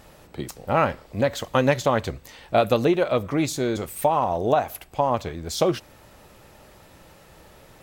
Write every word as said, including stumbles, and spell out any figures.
people. All right, next, uh, next item. Uh, the leader of Greece's far-left party, the Social